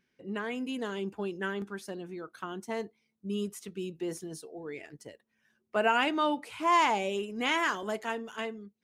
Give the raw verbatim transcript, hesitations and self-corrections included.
ninety-nine point nine percent of your content needs to be business oriented. But I'm okay now. Like I'm, I'm,